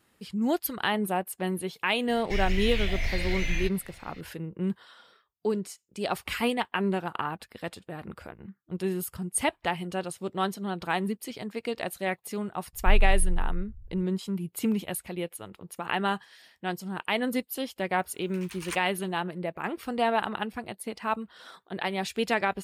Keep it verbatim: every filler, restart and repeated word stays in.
nur zum Einsatz, wenn sich eine oder mehrere Personen in Lebensgefahr befinden und die auf keine andere Art gerettet werden können. Und dieses Konzept dahinter, das wurde neunzehnhundertdreiundsiebzig entwickelt als Reaktion auf zwei Geiselnahmen in München, die ziemlich eskaliert sind. Und zwar einmal neunzehnhunderteinundsiebzig, da gab es eben diese Geiselnahme in der Bank, von der wir am Anfang erzählt haben. Und ein Jahr später gab es